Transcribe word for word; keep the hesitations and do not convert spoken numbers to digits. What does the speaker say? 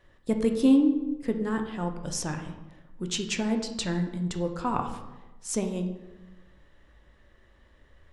Yet the king could not help a sigh, which he tried to turn into a cough, saying,